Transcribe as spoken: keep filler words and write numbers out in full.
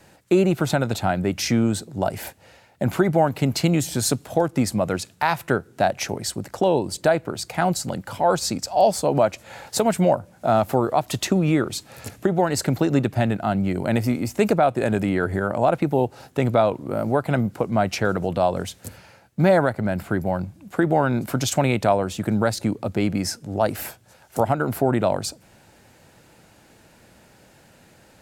eighty percent of the time, they choose life. And Preborn continues to support these mothers after that choice with clothes, diapers, counseling, car seats, all so much, so much more uh, for up to two years. Preborn is completely dependent on you. And if you think about the end of the year here, a lot of people think about uh, where can I put my charitable dollars? May I recommend Preborn? Preborn, for just twenty-eight dollars, you can rescue a baby's life. For one hundred forty dollars,